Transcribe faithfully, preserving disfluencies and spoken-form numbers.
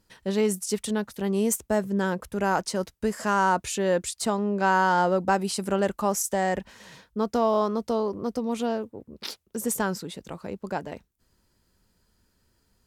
że jest dziewczyna, która nie jest pewna, która cię odpycha, przy, przyciąga, bawi się w roller coaster, no to, no to, no to może zdystansuj się trochę i pogadaj.